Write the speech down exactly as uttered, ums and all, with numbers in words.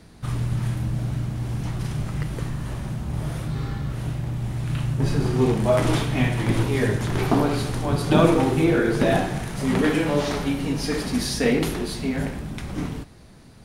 This is a little butler's pantry here. What's, what's notable here is that the original eighteen sixties safe is here.